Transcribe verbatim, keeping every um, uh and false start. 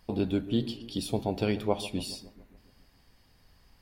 des deux pics qui sont en territoire suisse.